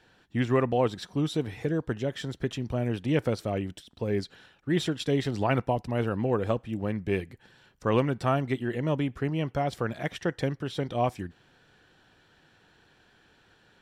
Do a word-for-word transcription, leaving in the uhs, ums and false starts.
Use Rotoballer's exclusive hitter projections, pitching planners, D F S value plays, research stations, lineup optimizer, and more to help you win big. For a limited time, get your M L B Premium Pass for an extra ten percent off your